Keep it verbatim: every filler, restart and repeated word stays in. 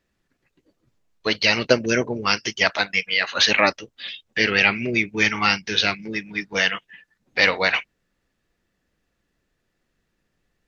Pues ya no tan bueno como antes, ya pandemia ya fue hace rato, pero era muy bueno antes, o sea, muy, muy bueno. Pero bueno,